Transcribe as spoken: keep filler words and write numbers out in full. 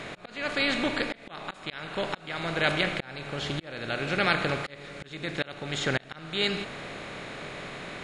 Pagina Facebook, e qua a fianco abbiamo Andrea Biancani, consigliere della Regione Marche, nonché presidente della Commissione Ambiente